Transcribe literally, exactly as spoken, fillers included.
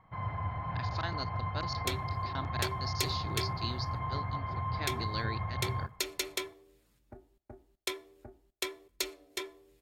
I find that the best way to combat this issue is to use the built-in vocabulary editor.